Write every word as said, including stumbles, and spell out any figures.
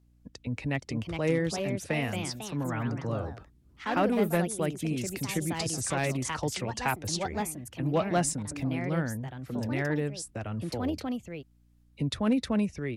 in connecting, in connecting players, players and fans, and fans from around the globe. globe. How, How do events, events like these contribute to society's cultural tapestry, and what lessons can we learn from the narratives that unfold? In twenty twenty-three,